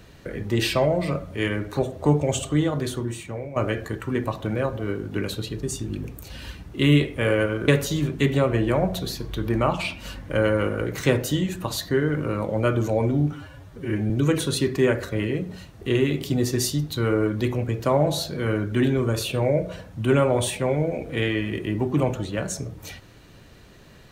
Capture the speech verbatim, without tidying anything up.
d'échanges pour co-construire des solutions avec tous les partenaires de, de la société civile. Et euh, créative et bienveillante, cette démarche, euh, créative parce que euh, on a devant nous une nouvelle société à créer et qui nécessite euh, des compétences, euh, de l'innovation, de l'invention et, et beaucoup d'enthousiasme.